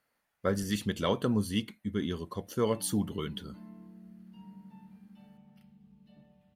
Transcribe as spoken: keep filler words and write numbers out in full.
weil sie sich mit lauter Musik über ihre Kopfhörer zudröhnte.